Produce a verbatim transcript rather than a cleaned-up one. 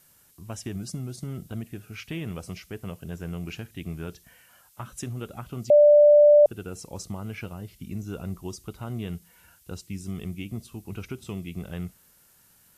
was wir wissen müssen, damit wir verstehen, was uns später noch in der Sendung beschäftigen wird. achtzehnhundertachtundsiebzig öffnete das Osmanische Reich die Insel an Großbritannien, das diesem im Gegenzug Unterstützung gegen ein